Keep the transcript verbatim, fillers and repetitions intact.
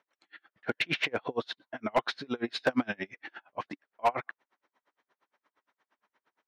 Tautisha hosts an auxiliary seminary of the Arch